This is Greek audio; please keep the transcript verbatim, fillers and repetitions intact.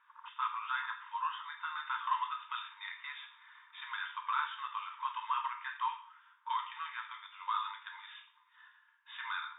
Στα μπλουζάκια που φορούσαν ήταν τα χρώματα της Παλαιστινιακής σημαίας. Το πράσινο, το λευκό, το μαύρο και το κόκκινο. Γι' αυτό και τους βάλαμε κι εμείς σήμερα.